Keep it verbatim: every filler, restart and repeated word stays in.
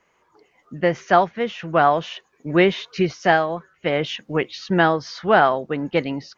The selfish Welsh wish to sell fish which smells swell when getting